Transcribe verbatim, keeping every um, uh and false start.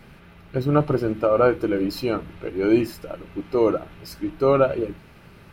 Es una presentadora de televisión, periodista, locutora, escritora y actriz.